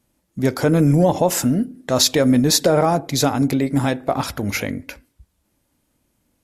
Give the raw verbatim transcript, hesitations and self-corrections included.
Wir können nur hoffen, dass der Ministerrat dieser Angelegenheit Beachtung schenkt.